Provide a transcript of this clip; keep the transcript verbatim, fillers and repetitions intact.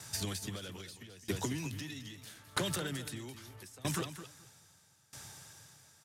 Saison estivale à Bressuire, des communes déléguées. Quant à la météo, c'est simple.